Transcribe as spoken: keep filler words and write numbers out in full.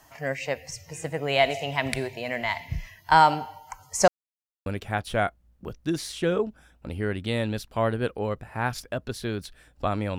entrepreneurship, specifically anything having to do with the internet. Um, so want to catch up with this show, want to hear it again, miss part of it, or past episodes, find me on